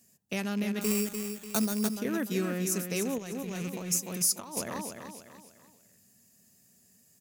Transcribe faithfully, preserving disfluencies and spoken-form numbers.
anonymity among the peer reviewers if they will like the voice of the scholar.